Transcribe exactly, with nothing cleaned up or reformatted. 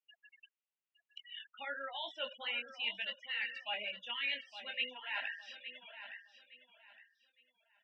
Carter also claims he had been attacked by a giant swimming rabbit.